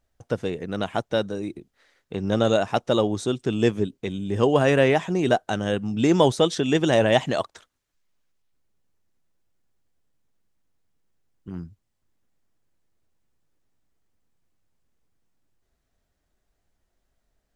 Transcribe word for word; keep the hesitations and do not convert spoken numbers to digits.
حتى في ان انا حتى ده، ان انا لا- حتى لو وصلت الليفل اللي هو هيريحني، لا انا ليه ما اوصلش الليفل هيريحني اكتر. مم.